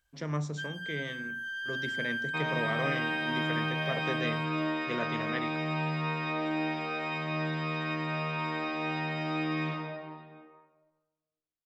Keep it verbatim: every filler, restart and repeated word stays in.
mucha más sazón que en los diferentes que probaron en diferentes partes de, de Latinoamérica.